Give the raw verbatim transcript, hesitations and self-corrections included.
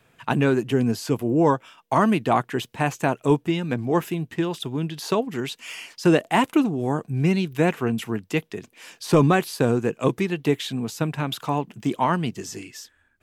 I know that during the Civil War, Army doctors passed out opium and morphine pills to wounded soldiers, so that after the war, many veterans were addicted, so much so that opiate addiction was sometimes called the Army disease.